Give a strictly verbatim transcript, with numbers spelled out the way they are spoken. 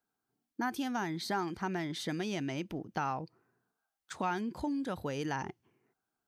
那天晚上他们什么也没捕到，船空着回来。